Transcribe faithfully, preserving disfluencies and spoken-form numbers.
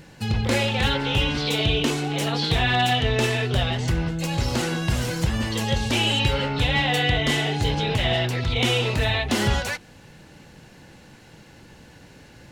Bring out these shades and I'll shatter glass, just to see you again, since you never came back.